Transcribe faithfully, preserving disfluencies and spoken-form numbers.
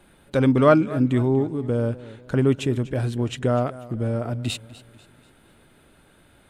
ተለም ብለዋል እንዲሁ በከሌሎች የኢትዮጵያ ህዝቦች ጋር በአዲስ